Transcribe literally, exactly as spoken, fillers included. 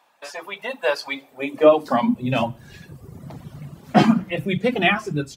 If we did this, we, we'd go from, you know, if we pick an acid that's